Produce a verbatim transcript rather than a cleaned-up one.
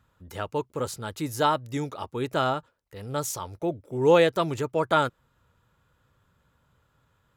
अध्यापक प्रस्नाची जाप दिवंक आपयता तेन्ना सामको गुळो येता म्हज्या पोटांत.